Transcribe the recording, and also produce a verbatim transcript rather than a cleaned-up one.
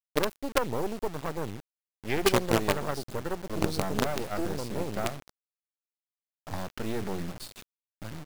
ప్రస్తుత మౌలిక భాగం ఏడు వందల పదహారు చదరపు కిలోమీటర్ల ఎత్తు ప్రియబోయిన